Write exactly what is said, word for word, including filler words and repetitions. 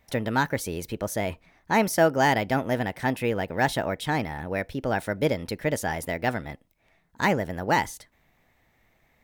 Western democracies, people say, "I am so glad I don't live in a country like Russia or China where people are forbidden to criticize their government. I live in the West,